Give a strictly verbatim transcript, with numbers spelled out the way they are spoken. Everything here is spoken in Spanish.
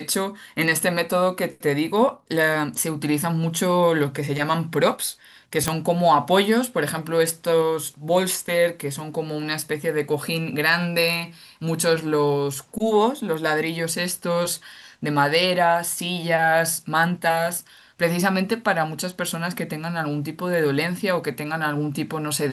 hecho, en este método que te digo, la- se utilizan mucho lo que se llaman props, que son como apoyos, por ejemplo, estos bolster, que son como una especie de cojín grande, muchos los cubos, los ladrillos estos de madera, sillas, mantas, precisamente para muchas personas que tengan algún tipo de dolencia o que tengan algún tipo, no sé,